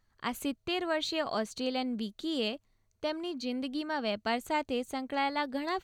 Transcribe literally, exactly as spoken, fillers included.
આ સિત્તેર વર્ષીય ઓસ્ટ્રેલિયન વિકીએ તેમની જિંદગીમાં વેપાર સાથે સંકળાયેલા ઘણા